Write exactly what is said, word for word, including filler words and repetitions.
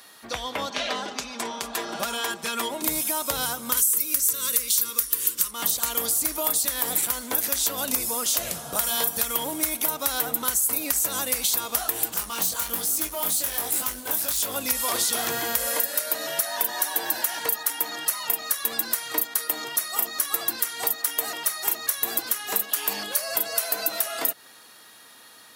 دامادی بر دیوانه برد دلو میگبه مستی سر شبه همش عروسی باشه خنده خشالی باشه برد دلو میگبه مستی سر شبه همش عروسی باشه خنده خشالی باشه